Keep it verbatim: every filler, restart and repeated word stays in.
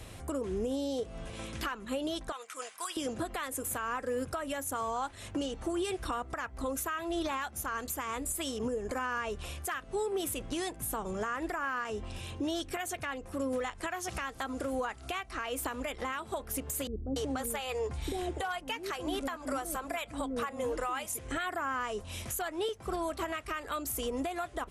กลุ่มหนี้ทำให้หนี้กองทุนกู้ยืมเพื่อการศึกษาหรือกยศ.มีผู้ยื่นขอปรับโครงสร้างหนี้แล้ว สามแสนสี่หมื่น รายจากผู้มีสิทธิ์ยื่นสองล้านรายหนี้ข้าราชการครูและข้าราชการตำรวจแก้ไขสำเร็จแล้ว หกสิบสี่เปอร์เซ็นต์ โดยแก้ไขหนี้ตำรวจสำเร็จ หกพันหนึ่งร้อยสิบห้า รายส่วนหนี้ครูธนาคารออมสินได้ลดดอก